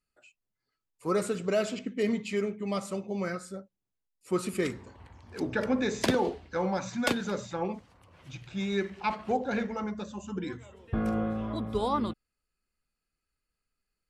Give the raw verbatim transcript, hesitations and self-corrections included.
Foram essas brechas que permitiram que uma ação como essa fosse feita. O que aconteceu é uma sinalização de que há pouca regulamentação sobre isso. O dono